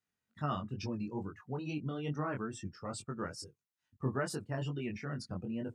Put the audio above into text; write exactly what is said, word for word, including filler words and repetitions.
Come to join the over twenty-eight million drivers who trust Progressive. Progressive Casualty Insurance Company and